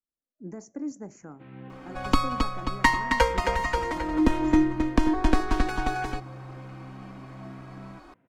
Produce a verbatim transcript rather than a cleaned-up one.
Després d'això, el castell va tenir en mans diversos